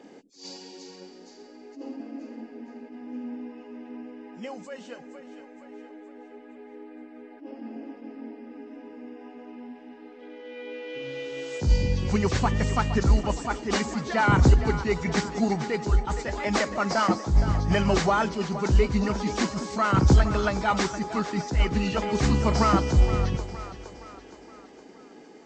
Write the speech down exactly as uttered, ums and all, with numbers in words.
New vision. fu ñu fàtte fàtte lu ba fàtte li fi jaar ñëpp a dégg discours déggul affaire indépendance nel ma waal jooju ba léegi ñoo ci suufu France lang langaamu si politicien bi ñu yokk souffrance